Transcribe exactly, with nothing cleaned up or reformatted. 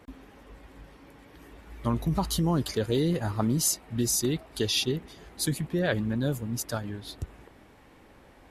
Dans le compartiment éclairé, Aramis, baissé, caché, s'occupait à une manœuvre mystérieuse.